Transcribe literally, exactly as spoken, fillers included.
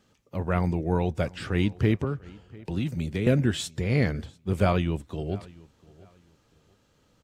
around the world that trade paper, believe me, they understand the value of gold.